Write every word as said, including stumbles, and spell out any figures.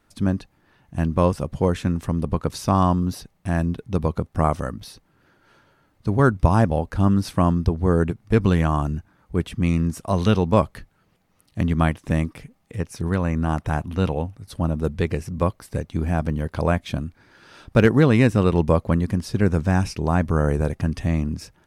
Testament, and both a portion from the book of Psalms and the book of Proverbs. The word Bible comes from the word biblion, which means a little book. And you might think it's really not that little. It's one of the biggest books that you have in your collection. But it really is a little book when you consider the vast library that it contains.